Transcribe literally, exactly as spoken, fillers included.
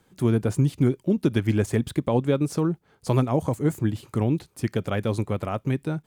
wurde, dass nicht nur unter der Villa selbst gebaut werden soll, sondern auch auf öffentlichem Grund, ca. dreitausend Quadratmeter,